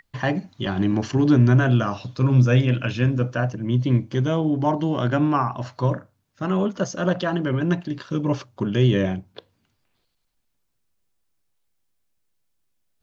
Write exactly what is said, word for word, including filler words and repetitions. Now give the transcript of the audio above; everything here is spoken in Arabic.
حاجة يعني المفروض ان انا اللي هحط لهم زي الاجندة بتاعت الميتنج كده وبرضو اجمع افكار. فانا قلت اسألك يعني بما انك ليك خبرة في الكلية يعني.